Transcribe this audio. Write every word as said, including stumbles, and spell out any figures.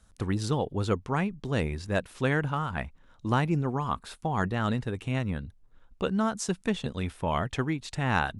The result was a bright blaze that flared high, lighting the rocks far down into the canyon, but not sufficiently far to reach Tad.